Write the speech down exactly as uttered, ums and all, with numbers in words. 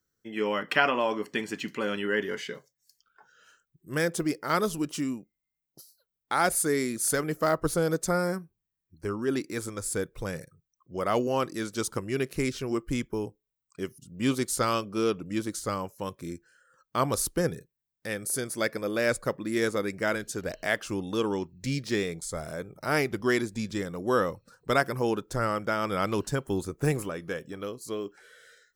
your catalog of things that you play on your radio show? Man, to be honest with you, I say seventy-five percent of the time, there really isn't a set plan. What I want is just communication with people. If music sound good, the music sound funky, I'ma spin it. And since like in the last couple of years, I done got into the actual literal DJing side. I ain't the greatest D J in the world, but I can hold the time down and I know tempos and things like that, you know? So